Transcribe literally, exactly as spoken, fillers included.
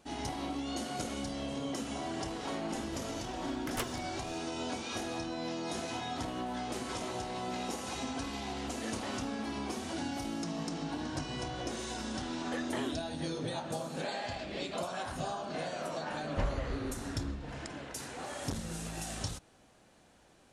Lluvia pondré mi corazón de rock and roll.